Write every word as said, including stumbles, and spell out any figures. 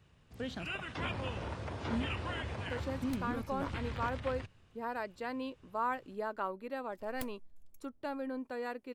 तशेंच काणकोण आनी वाळपय ह्या राज्यांनी वाळ ह्या गांवगिऱ्या वाठारांनी चुडटां विणून तयार केल्ली